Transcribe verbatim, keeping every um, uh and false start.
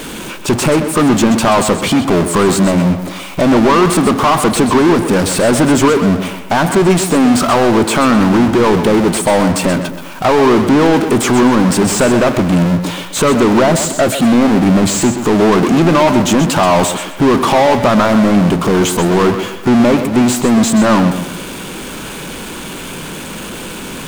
to take from the Gentiles a people for his name. And the words of the prophets agree with this, as it is written, "After these things I will return and rebuild David's fallen tent. I will rebuild its ruins and set it up again, so the rest of humanity may seek the Lord, even all the Gentiles who are called by my name, declares the Lord, who make these things known."